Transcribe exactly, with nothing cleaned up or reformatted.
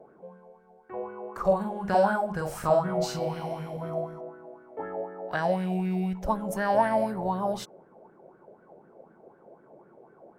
看到的风景，爱与痛在我心。